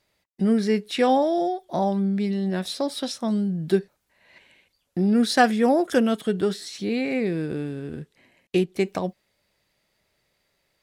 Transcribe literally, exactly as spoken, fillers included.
Nous étions en mille neuf cent soixante-deux. Nous savions que notre dossier euh, était en